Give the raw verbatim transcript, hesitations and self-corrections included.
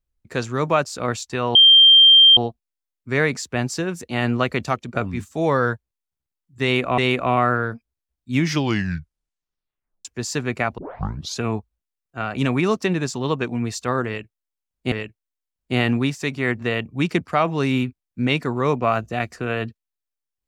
because robots are still very expensive. And like I talked about mm. before, they are, they are usually specific applications. So, uh, you know, we looked into this a little bit when we started it, and we figured that we could probably make a robot that could